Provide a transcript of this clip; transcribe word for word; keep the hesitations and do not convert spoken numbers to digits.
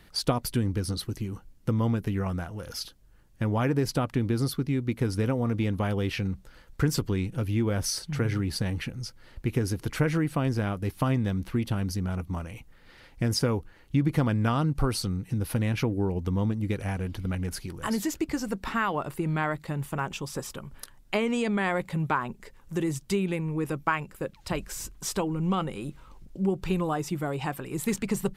stops doing business with you the moment that you're on that list. And why do they stop doing business with you? Because they don't want to be in violation, principally, of U S Mm-hmm. Treasury sanctions. Because if the Treasury finds out, they fine them three times the amount of money. And so you become a non-person in the financial world the moment you get added to the Magnitsky list. And is this because of the power of the American financial system? Any American bank that is dealing with a bank that takes stolen money will penalize you very heavily. Is this because of the